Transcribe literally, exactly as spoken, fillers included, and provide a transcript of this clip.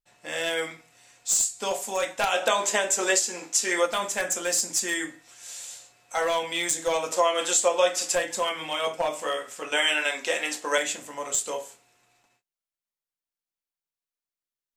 um, stuff like that. I don't tend to listen to. I don't tend to listen to our own music all the time. I just I like to take time in my iPod for for learning and getting inspiration from other stuff.